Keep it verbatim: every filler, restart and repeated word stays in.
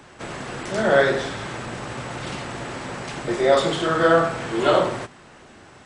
All right. Anything else, Mister Rivera? No.